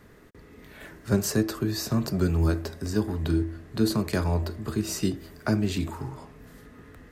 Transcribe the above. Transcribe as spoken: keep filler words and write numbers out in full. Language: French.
vingt-sept rue Sainte-Benoîte, zéro deux, deux cent quarante Brissy-Hamégicourt